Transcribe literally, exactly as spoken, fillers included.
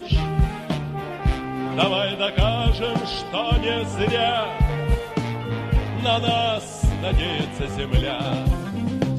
Давай докажем, что не зря на нас надеется земля.